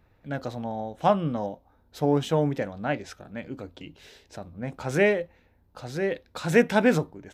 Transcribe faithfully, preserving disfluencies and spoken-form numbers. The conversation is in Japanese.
なんかそのファンの総称みたいなのはないですからね、宇垣さんのね。風風風食べ族です